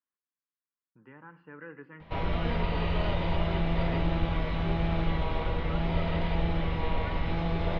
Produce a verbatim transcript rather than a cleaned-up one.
There are several recent